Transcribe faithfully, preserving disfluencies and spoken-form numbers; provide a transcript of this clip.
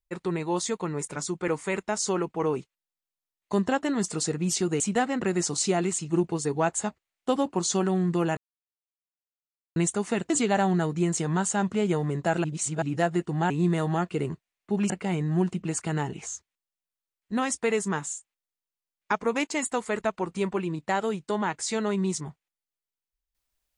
tu negocio con nuestra super oferta solo por hoy. Contrate nuestro servicio de publicidad en redes sociales y grupos de WhatsApp, todo por solo un dólar. En esta oferta es llegar a una audiencia más amplia y aumentar la visibilidad de tu marca y email marketing, publica en múltiples canales. No esperes más. Aprovecha esta oferta por tiempo limitado y toma acción hoy mismo.